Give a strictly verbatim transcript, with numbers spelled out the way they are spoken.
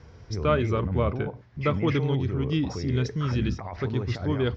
и зарплаты. Доходы многих людей сильно снизились. В таких условиях